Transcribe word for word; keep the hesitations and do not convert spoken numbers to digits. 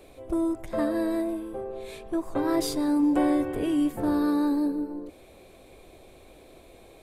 不开有花香的地方。